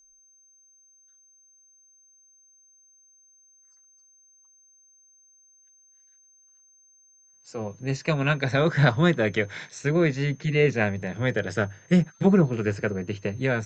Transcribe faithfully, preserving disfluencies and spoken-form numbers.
そう。で、しかもなんかさ、僕が褒めたわけよ。すごい字綺麗じゃんみたいな褒めたらさ、え、僕のことですかとか言ってきて、いや、